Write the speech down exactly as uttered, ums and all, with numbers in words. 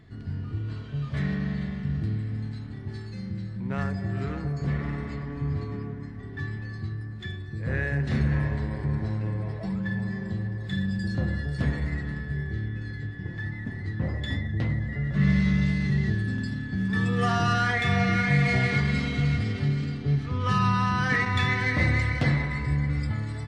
Not blue anymore.